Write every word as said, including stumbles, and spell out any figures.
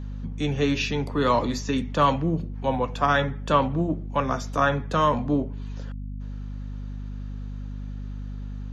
In Haitian Creole, you say tambour. One more time, tambour. One last time, tambour.